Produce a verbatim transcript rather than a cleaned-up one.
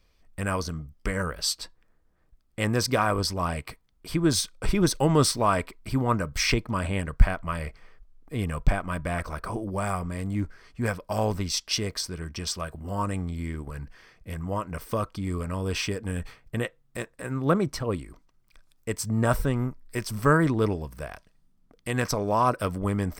and I was embarrassed. And this guy was like, he was, he was almost like he wanted to shake my hand or pat my, you know, pat my back like, oh, wow, man, you, you have all these chicks that are just like wanting you and, and wanting to fuck you and all this shit. And, and, it, and, and let me tell you, it's nothing, it's very little of that. And it's a lot of women